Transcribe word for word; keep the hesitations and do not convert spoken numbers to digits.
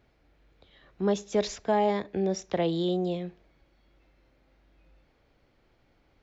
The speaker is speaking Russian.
мастерская настроения